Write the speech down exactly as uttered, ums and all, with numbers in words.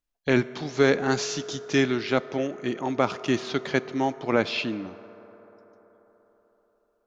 Elle pouvait ainsi quitter le Japon et embarquer secrètement pour la Chine.